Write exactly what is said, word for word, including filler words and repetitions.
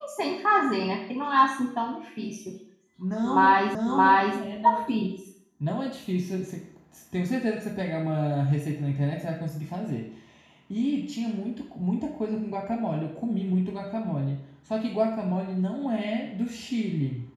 Pensei em fazer, né, porque não é, assim, tão difícil, Não, mas não mas é nunca não fiz. não é difícil, você tenho certeza que você pegar uma receita na internet, você vai conseguir fazer. E tinha muito, muita coisa com guacamole, eu comi muito guacamole. Só que guacamole não é do Chile.